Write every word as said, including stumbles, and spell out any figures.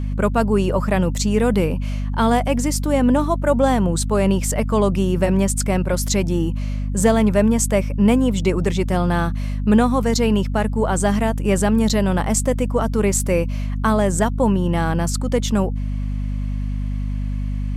propagují ochranu přírody, ale existuje mnoho problémů spojených s ekologií ve městském prostředí. Zeleň ve městech není vždy udržitelná. Mnoho veřejných parků a zahrad je zaměřeno na estetiku a turisty, ale zapomíná na skutečnou